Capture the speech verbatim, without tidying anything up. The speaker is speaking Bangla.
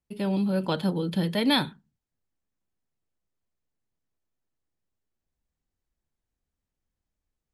কেমন ভাবে কথা বলতে হয়, তাই না?